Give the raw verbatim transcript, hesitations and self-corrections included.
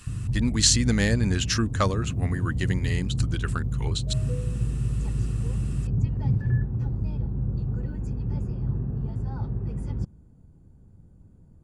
Didn't we see the man in his true colors when we were giving names to the different coasts?